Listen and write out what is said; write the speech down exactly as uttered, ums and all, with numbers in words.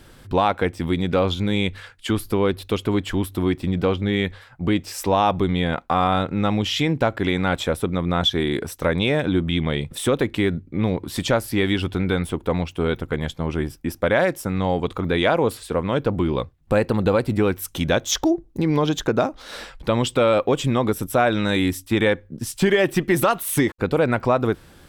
плакать, вы не должны чувствовать то, что вы чувствуете, не должны быть слабыми. А на мужчин так или иначе, особенно в нашей стране любимой, все-таки, ну, сейчас я вижу тенденцию к тому, что это, конечно, уже испаряется, но вот когда я рос, все равно это было. Поэтому давайте делать скидочку немножечко, да? Потому что очень много социальной стереотипизации, которая накладывает...